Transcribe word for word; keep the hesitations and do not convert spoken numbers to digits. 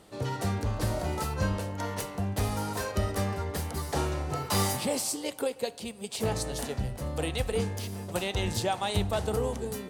Если кое-какими частностями пренебречь мне нельзя, моей подругой,